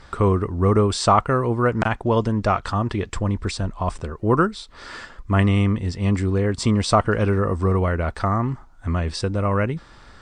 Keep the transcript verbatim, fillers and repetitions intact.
code ROTOSOCCER over at mack weldon dot com to get twenty percent off their orders. My name is Andrew Laird, Senior Soccer Editor of RotoWire dot com. I might have said that already.